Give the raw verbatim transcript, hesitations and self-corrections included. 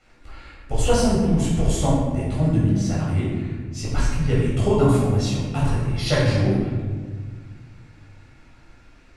Pour soixante-douze pour cent des trente-deux mille salariés, c'est parce qu'il y avait trop d'informations à traiter chaque jour